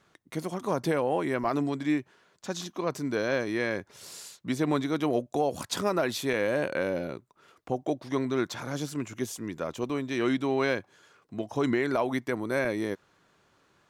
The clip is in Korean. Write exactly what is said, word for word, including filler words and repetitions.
계속 할 것 같아요. 예, 많은 분들이 찾으실 것 같은데, 예, 미세먼지가 좀 없고 화창한 날씨에 예, 벚꽃 구경들 잘 하셨으면 좋겠습니다. 저도 이제 여의도에 뭐 거의 매일 나오기 때문에 예,